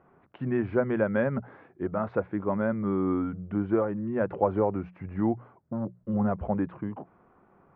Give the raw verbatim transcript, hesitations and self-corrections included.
qui n'est jamais la même, et ben ça fait quand même euh, deux heures et demie à trois heures de studio où on apprend des trucs,